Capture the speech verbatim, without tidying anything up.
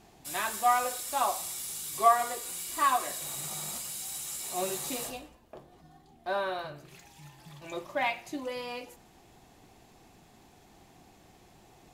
Not garlic salt, garlic powder on the chicken. Um, I'm gonna crack two eggs.